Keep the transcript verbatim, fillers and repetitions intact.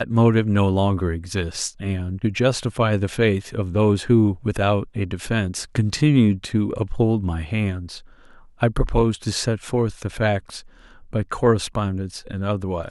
that motive no longer exists, and to justify the faith of those who, without a defense, continued to uphold my hands, I propose to set forth the facts by correspondence and otherwise.